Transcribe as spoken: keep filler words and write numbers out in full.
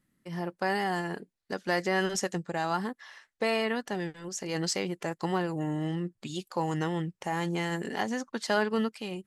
Viajar para la playa, no sé, temporada baja, pero también me gustaría, no sé, visitar como algún pico, una montaña. ¿Has escuchado alguno que,